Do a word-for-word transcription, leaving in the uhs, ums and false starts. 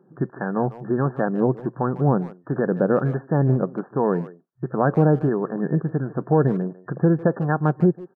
to channel Geno Samuel two point one to get a better understanding of the story. If you like what I do and you're interested in supporting me, consider checking out my Patreon.